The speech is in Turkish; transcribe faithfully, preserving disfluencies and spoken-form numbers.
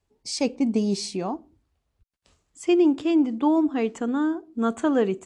şekli değişiyor. Senin kendi doğum haritana natal harita